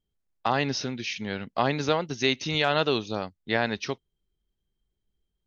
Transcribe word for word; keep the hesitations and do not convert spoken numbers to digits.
Aynısını düşünüyorum. Aynı zamanda zeytinyağına da uzağım. Yani çok